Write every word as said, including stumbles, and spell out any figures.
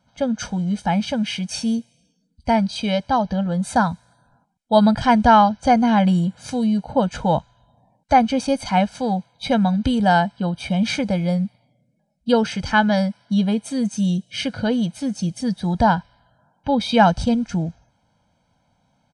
正处于繁盛时期，但却道德沦丧。我们看到在那里富裕阔绰，但这些财富却蒙蔽了有权势的人，又使他们以为自己是可以自给自足的，不需要天主。